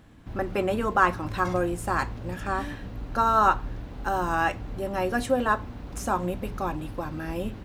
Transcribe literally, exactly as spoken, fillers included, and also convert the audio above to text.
มันเป็นนโยบายของทางบริษัทนะคะก็ยังไงก็ช่วยรับซองนี้ไปก่อนดีกว่าไหม